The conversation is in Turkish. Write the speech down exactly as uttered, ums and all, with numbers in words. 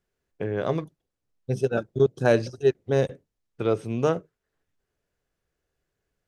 Ee, ama mesela bu tercih etme sırasında